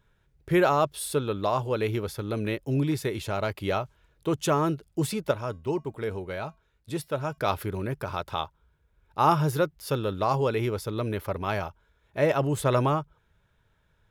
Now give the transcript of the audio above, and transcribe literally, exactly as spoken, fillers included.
پھر آپ صلی اللہ علیہ وسلم نے انگلی سے اشارہ کیا تو چاند اسی طرح دو ٹکڑے ہو گیا جس طرح کافروں نے کہا تھا۔ آنحضرت صلی اللہ علیہ وسلم نے فرمایا، اے ابو سلمہ!